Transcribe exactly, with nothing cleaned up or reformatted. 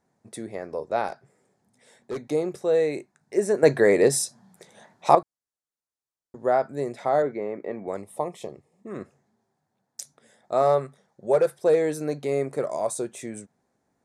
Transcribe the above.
to handle that. The gameplay isn't the greatest. How can you wrap the entire game in one function? Hmm. Um, what if players in the game could also choose